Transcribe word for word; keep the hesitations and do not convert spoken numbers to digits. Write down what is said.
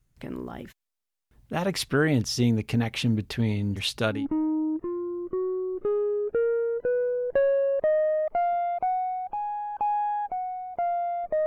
in life. That experience, seeing the connection between your study